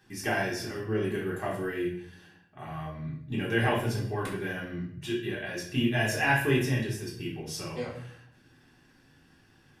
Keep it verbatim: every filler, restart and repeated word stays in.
These guys are really good recovery. Um, you know, their health is important to them as pe- as athletes and just as people. So. Yeah.